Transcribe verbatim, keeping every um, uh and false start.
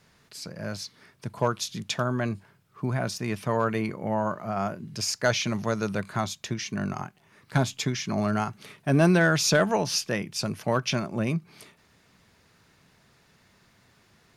as the courts determine who has the authority or uh, discussion of whether they're constitutional or not, constitutional or not. And then there are several states, unfortunately,